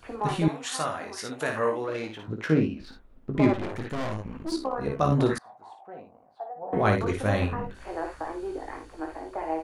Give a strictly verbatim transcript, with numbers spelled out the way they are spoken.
The huge size and venerable age of the trees, the beauty of the gardens, the abundance of the springs, were widely famed.